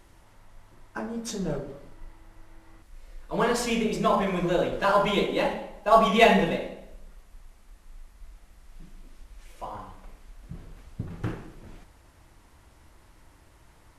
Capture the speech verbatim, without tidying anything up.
I need to know. And when I see that he's not been with Lily, that'll be it, yeah? That'll be the end of it. Fine.